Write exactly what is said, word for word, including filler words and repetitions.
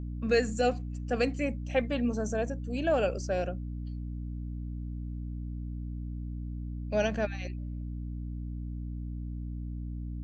بالظبط. طب انت تحبي المسلسلات الطويلة ولا القصيرة؟ وانا كمان.